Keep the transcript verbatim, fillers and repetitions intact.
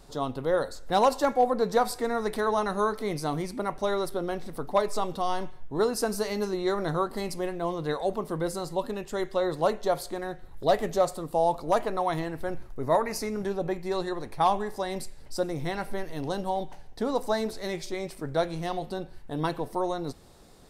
John Tavares. Now let's jump over to Jeff Skinner of the Carolina Hurricanes. Now he's been a player that's been mentioned for quite some time, really since the end of the year when the Hurricanes made it known that they're open for business, looking to trade players like Jeff Skinner, like a Justin Falk, like a Noah Hanifin. We've already seen them do the big deal here with the Calgary Flames, sending Hanifin and Lindholm to the Flames in exchange for Dougie Hamilton and Michael Ferland.